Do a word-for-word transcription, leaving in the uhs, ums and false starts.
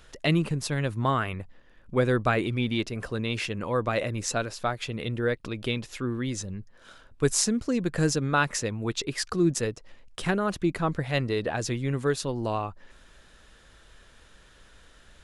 Any concern of mine, whether by immediate inclination or by any satisfaction indirectly gained through reason, but simply because a maxim which excludes it cannot be comprehended as a universal law,